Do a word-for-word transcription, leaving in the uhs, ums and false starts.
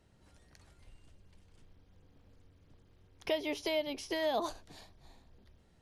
Because you're standing still.